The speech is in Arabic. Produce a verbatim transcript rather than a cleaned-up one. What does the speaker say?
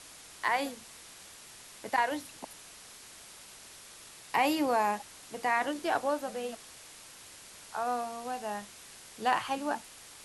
اي بتاع رشدي. ايوه بتاع رشدي اباظة باين. اه هو ده. لا حلوة.